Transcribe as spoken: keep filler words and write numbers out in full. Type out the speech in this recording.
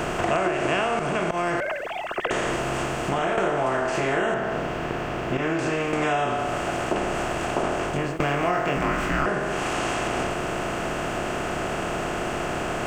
Alright, now I'm going to mark my other marks here using, uh, using my marking marker.